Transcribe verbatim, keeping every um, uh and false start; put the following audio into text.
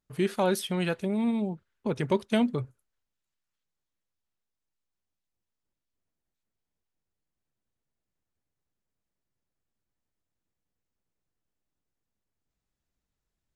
ouvi falar desse filme já tem um. Pô, tem pouco tempo.